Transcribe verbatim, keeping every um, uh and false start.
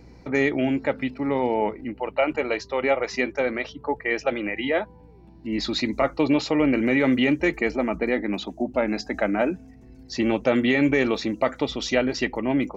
de un capítulo importante en la historia reciente de México, que es la minería y sus impactos no solo en el medio ambiente, que es la materia que nos ocupa en este canal, sino también de los impactos sociales y económicos.